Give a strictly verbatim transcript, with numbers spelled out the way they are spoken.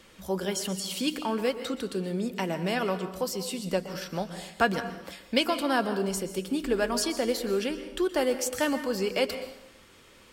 Progrès scientifique enlevait toute autonomie à la mère lors du processus d'accouchement. Pas bien. Mais quand on a abandonné cette technique, le balancier est allé se loger tout à l'extrême opposé, être